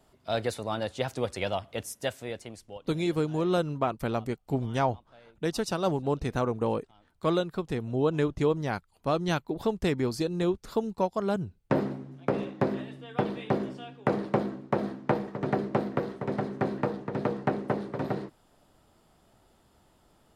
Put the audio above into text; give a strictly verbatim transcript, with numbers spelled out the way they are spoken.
Tôi nghĩ với múa lân bạn phải làm việc cùng nhau. Đấy chắc chắn là một môn thể thao đồng đội. Con lân không thể múa nếu thiếu âm nhạc, và âm nhạc cũng không thể biểu diễn nếu không có con lân.